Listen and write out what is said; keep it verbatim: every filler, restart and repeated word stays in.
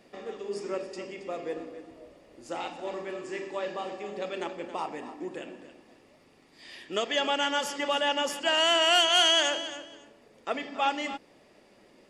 আপনি তো উজরাত ঠিকই পাবেন, যা করবেন, যে কয় বালতি উঠাবেন আপনি পাবেন, উঠেন। নবী আমার আনাসকে বলে, আনাস আমি পানি